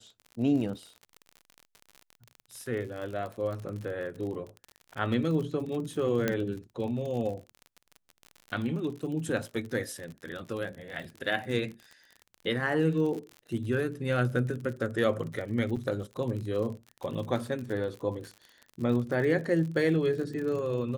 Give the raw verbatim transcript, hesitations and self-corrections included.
niños. Sí, la verdad fue bastante duro. A mí me gustó mucho el cómo, a mí me gustó mucho el aspecto de Sentry, no te voy a negar. El traje era algo que yo tenía bastante expectativa porque a mí me gustan los cómics, yo conozco a Sentry de los cómics. Me gustaría que el pelo hubiese sido, no